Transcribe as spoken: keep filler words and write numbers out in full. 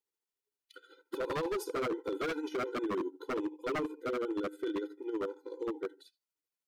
Tá ágas ar a bhean seo an chun anmh ar an le filiacht nua a ógurt.